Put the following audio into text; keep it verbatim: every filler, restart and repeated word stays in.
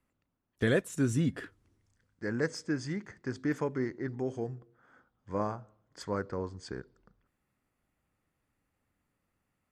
Der letzte Sieg. Der letzte Sieg des B V B in Bochum war zweitausendzehn.